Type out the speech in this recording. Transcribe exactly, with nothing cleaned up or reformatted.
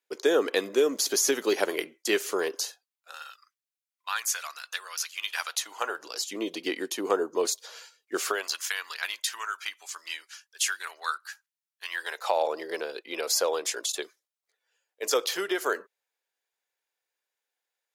with them, and them specifically having a different um, mindset on that. They were always like, you need to have a two hundred list. You need to get your two hundred most, your friends and family. I need two hundred people from you that you're going to work and you're going to call and you're going to, you know, sell insurance to. And so two different